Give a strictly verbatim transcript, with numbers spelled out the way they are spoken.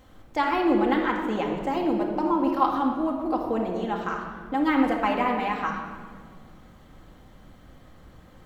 จะให้หนูมานั่งอัดเสียงจะให้หนูต้องมาวิเคราะห์คำพูดพูดกับคนอย่างนี้เหรอคะแล้วงานมันจะไปได้ไหมอะคะ